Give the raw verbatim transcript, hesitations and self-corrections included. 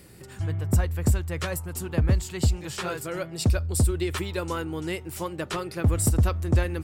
Mit der Zeit wechselt der Geist mehr zu der menschlichen Gestalt. Weil Rap nicht klappt, musst du dir wieder mal Moneten von der Bank leihen. Wurdest ertappt in deinem